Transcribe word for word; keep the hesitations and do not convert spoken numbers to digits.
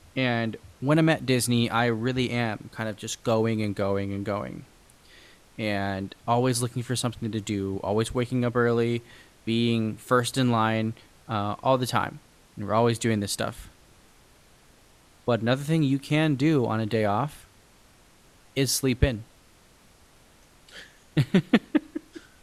And when I'm at Disney, I really am kind of just going and going and going. And always looking for something to do, always waking up early, being first in line, uh, all the time. And we're always doing this stuff. But another thing you can do on a day off is sleep in.